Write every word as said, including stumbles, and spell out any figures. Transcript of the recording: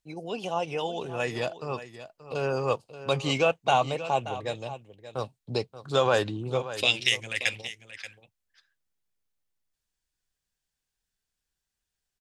โอ้ยยาวเยอะอะไรเงี้ยแบบเออแบบบางทีก็ตามไม่ทันเหมือนกันนะแบบเด็กสมัยนี้แบบฟังเพลงอะไรกันวะ